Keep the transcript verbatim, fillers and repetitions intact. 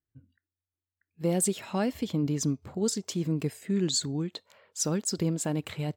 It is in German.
Wer sich häufig in diesem positiven Gefühl suhlt, soll zudem seine Kreativität